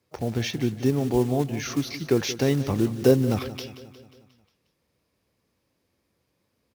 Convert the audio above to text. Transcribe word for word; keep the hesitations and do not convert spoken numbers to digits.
pour empêcher le démembrement du Schleswig-Holstein par le Danemark.